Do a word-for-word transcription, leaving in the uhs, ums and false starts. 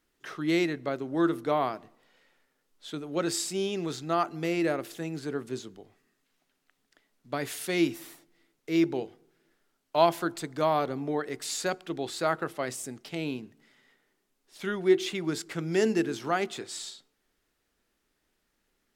created by the Word of God, so that what is seen was not made out of things that are visible. By faith, Abel offered to God a more acceptable sacrifice than Cain, through which he was commended as righteous.